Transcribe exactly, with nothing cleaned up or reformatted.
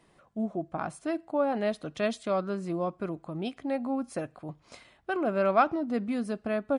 uhu pastve koja nešto češće odlazi u operu komik nego u crkvu. Vrlo je verovatno da je bio zaprepašćen